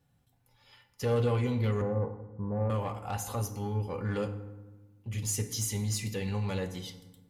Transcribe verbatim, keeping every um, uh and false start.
Theodor Ungerer meurt à Strasbourg le d'une septicémie suite à une longue maladie.